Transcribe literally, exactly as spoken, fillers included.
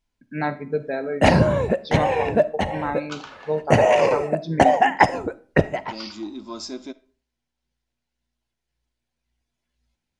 na vida delas de uma forma um pouco mais voltada para a saúde mesmo. Entendi. E você...